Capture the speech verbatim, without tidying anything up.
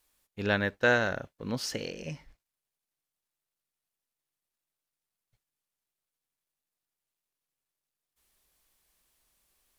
Y la neta, pues no sé.